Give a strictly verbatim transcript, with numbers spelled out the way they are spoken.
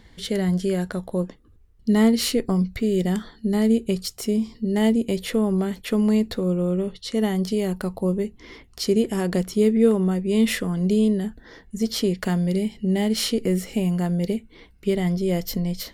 ky'erangi ya kakobe narishi omupiira nari ekiti nari ekyoma ky'omwetoorooro ky'erangi ya kakobe kiri ahagati y'ebyoma by'enshonda ina zikikamire narishi ezihengamire by'erangi ya kinekye.